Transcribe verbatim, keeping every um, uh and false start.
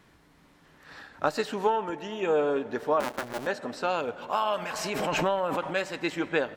Assez souvent, on me dit, euh, des fois à la fin de la messe, comme ça, euh, « Ah, oh, merci, franchement, votre messe était super. »